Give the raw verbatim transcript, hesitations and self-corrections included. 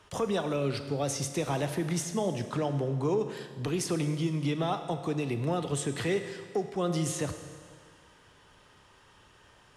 Première loge pour assister à l'affaiblissement du clan Bongo. Brice Oligui Nguema en connaît les moindres secrets, au point d'y certains.